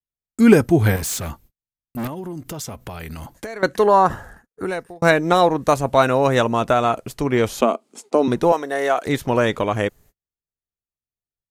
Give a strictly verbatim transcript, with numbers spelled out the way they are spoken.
Yle Puheessa naurun tasapaino. Tervetuloa Yle Puheen naurun tasapaino-ohjelmaan. Täällä studiossa Tommi Tuominen ja Ismo Leikola. Hei.